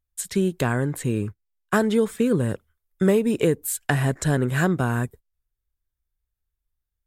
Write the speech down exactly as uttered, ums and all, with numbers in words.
guarantee. And you'll feel it. Maybe it's a head-turning handbag,